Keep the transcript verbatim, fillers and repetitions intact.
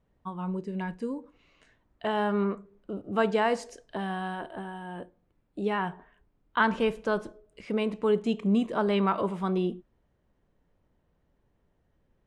Waar moeten we naartoe? Um, wat juist uh, uh, ja, aangeeft dat gemeentepolitiek niet alleen maar over van die